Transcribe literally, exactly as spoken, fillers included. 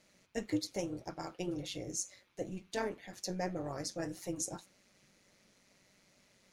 A good thing about English is that you don't have to memorise where the things are